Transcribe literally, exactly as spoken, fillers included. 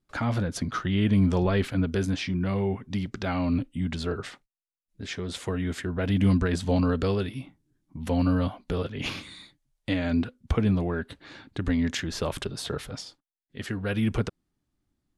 confidence in creating the life and the business you know deep down you deserve. This shows for you if you're ready to embrace vulnerability, vulnerability, and put in the work to bring your true self to the surface. If you're ready to put the